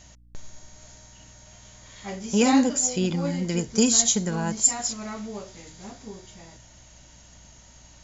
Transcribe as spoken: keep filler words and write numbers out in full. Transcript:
Яндекс.Фильмы две тысячи двадцать.